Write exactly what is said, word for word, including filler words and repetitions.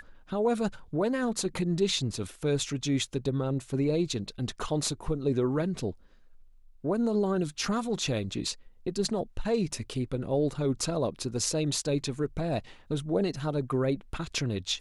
However, when outer conditions have first reduced the demand for the agent and consequently the rental, when the line of travel changes, it does not pay to keep an old hotel up to the same state of repair as when it had a great patronage.